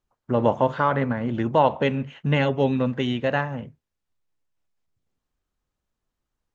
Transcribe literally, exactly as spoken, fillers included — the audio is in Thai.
เราบอกคร่าวๆได้ไหมหรือบอกเป็นแนววงดนตรีก็ได้